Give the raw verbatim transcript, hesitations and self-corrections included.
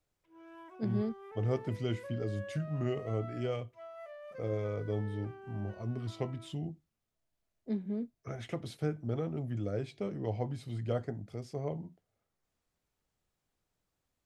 Mhm. Man hört dann vielleicht viel, also Typen hören eher äh, dann so ein anderes Hobby zu. Mhm. Ich glaube, es fällt Männern irgendwie leichter über Hobbys, wo sie gar kein Interesse haben.